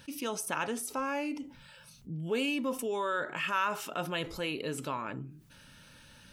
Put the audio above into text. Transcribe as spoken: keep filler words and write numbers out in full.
I feel satisfied way before half of my plate is gone.